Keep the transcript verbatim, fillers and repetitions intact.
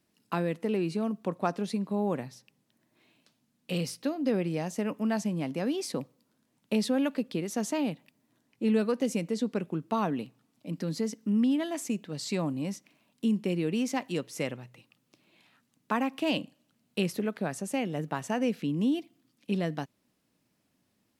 a ver televisión por cuatro o cinco horas. Esto debería ser una señal de aviso. Eso es lo que quieres hacer. Y luego te sientes súper culpable. Entonces, mira las situaciones, interioriza y obsérvate. ¿Para qué? Esto es lo que vas a hacer. Las vas a definir y las vas